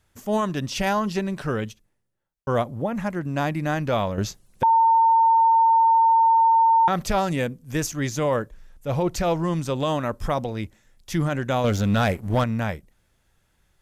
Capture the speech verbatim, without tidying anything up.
informed and challenged and encouraged for uh, one hundred ninety-nine dollars. I'm telling you, this resort, the hotel rooms alone are probably two hundred dollars a night, one night.